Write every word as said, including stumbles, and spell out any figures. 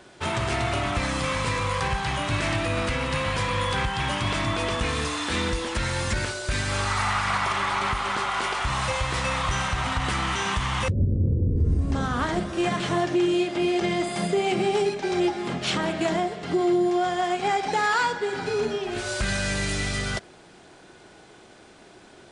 معاك يا حبيبي رسيتني حاجات جوايا تعبتني.